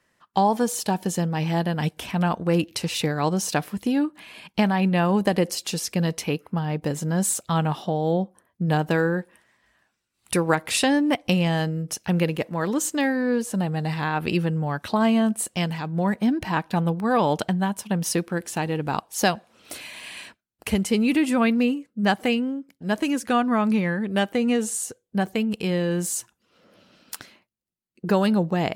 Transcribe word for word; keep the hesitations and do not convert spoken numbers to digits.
All this stuff is in my head and I cannot wait to share all this stuff with you. And I know that it's just going to take my business on a whole nother direction, and I'm going to get more listeners, and I'm going to have even more clients and have more impact on the world. And that's what I'm super excited about. So continue to join me. Nothing, nothing has gone wrong here. Nothing is, nothing is going away.